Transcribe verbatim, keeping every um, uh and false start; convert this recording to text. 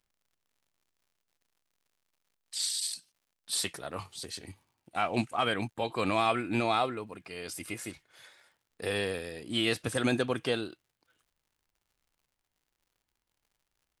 S- Sí, claro, sí, sí. A, un- a ver, un poco, no hablo, no hablo porque es difícil. Eh, y especialmente porque el...